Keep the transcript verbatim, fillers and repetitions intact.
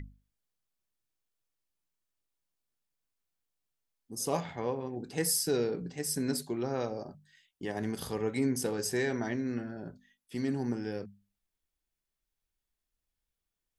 صح. اه وبتحس بتحس الناس كلها يعني متخرجين سواسية، مع ان في منهم اللي